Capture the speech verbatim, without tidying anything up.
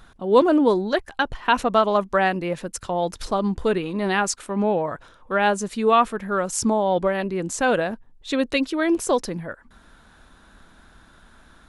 A woman will lick up half a bottle of brandy if it's called plum pudding and ask for more, whereas if you offered her a small brandy and soda, she would think you were insulting her.